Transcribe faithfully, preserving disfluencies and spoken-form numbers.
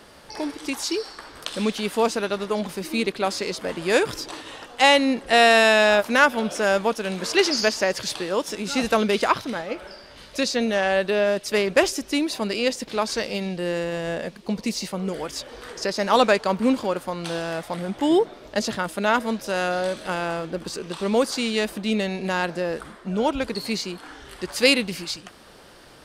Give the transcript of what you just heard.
Competitie. Dan moet je je voorstellen dat het ongeveer vierde klasse is bij de jeugd. En uh, vanavond uh, wordt er een beslissingswedstrijd gespeeld. Je ziet het al een beetje achter mij. Tussen uh, de twee beste teams van de eerste klasse in de competitie van Noord. Zij zijn allebei kampioen geworden van, de, van hun pool. En ze gaan vanavond uh, uh, de, de promotie verdienen naar de noordelijke divisie, de tweede divisie.